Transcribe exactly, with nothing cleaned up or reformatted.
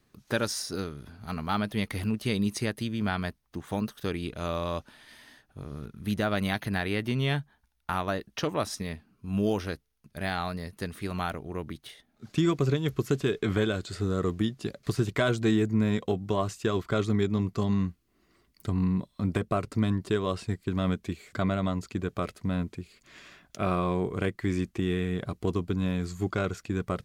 teraz, áno, máme tu nejaké hnutie, iniciatívy, máme tu fond, ktorý uh, vydáva nejaké nariadenia, ale čo vlastne môže reálne ten filmár urobiť? Tých opatrení v podstate veľa, čo sa dá robiť. V podstate každej jednej oblasti, alebo v každom jednom tom, tom departmente, vlastne, keď máme tých kameramanský department, tých uh, rekvizity a podobne, zvukársky depart,